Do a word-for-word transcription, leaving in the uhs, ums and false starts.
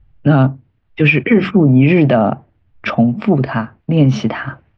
那就是日复一日的重复它，练习它。